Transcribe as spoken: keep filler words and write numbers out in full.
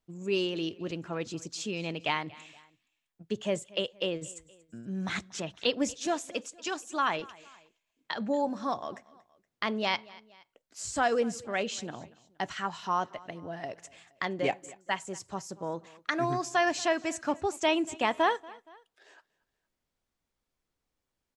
really would encourage you to tune in again, because it is magic. It was just, it's just like a warm hug, and yet so inspirational of how hard that they worked and that yeah. success is possible. And mm-hmm. also a showbiz couple staying together.